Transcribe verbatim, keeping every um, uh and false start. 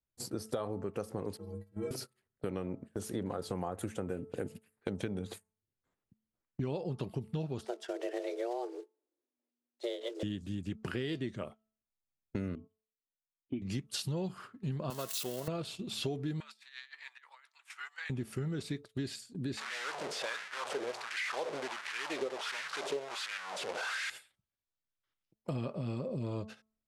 ist darüber, dass man uns wird, sondern es eben als Normalzustand empfindet. Ja, und dann kommt noch was dazu, die Religion. Die, die, die, die Prediger. Hm. Die gibt es noch im Amazonas, so wie man sie in die alten Filme, in die Filme sieht, wie es in der alten Zeit war, vielleicht die Schotten, wie die Prediger das Land gezogen sind. So. Äh, äh, äh,